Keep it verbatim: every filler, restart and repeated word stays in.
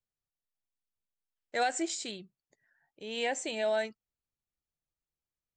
Eu assisti. E assim, eu, ai-